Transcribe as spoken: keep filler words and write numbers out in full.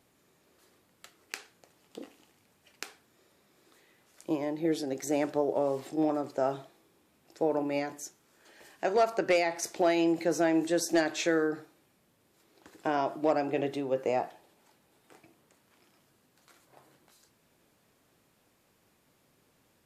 And here's an example of one of the photo mats. I've left the backs plain because I'm just not sure uh, what I'm going to do with that.